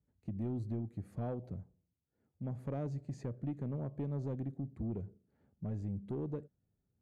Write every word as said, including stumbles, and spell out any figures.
que Deus deu o que falta, uma frase que se aplica não apenas à agricultura, mas em toda